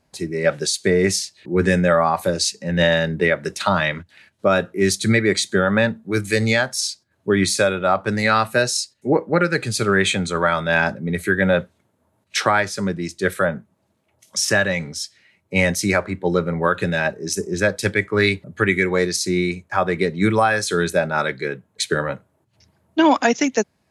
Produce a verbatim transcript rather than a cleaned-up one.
They have the space within their office and then they have the time, but is to maybe experiment with vignettes where you set it up in the office. What what are the considerations around that? I mean, if you're going to try some of these different settings and see how people live and work in that, is, is that typically a pretty good way to see how they get utilized, or is that not a good experiment? No, I think that